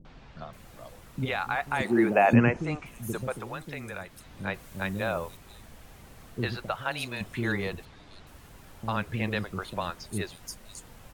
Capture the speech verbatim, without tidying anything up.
not a problem. Yeah, I, I agree with that, and I think, the, but the one thing that I, I I know is that the honeymoon period on pandemic response is